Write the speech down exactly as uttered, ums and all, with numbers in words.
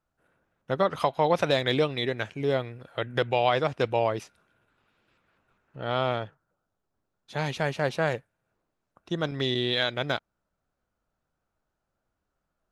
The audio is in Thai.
แล้วก็เขาเขาก็แสดงในเรื่องนี้ด้วยนะเรื่องเอ่อ The Boys ป่ะ The Boys อ่าใช่ใช่ใช่ใช่ที่มันมีอันนั้นอ่ะ